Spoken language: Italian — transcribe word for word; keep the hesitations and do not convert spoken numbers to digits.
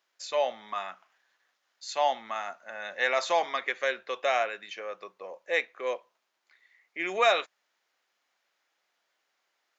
somma, somma eh, è la somma che fa il totale, diceva Totò. Ecco, il welfare